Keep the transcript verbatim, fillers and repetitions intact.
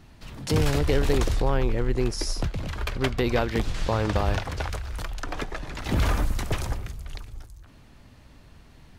Damn, look at everything flying. Everything's... Every big object flying by.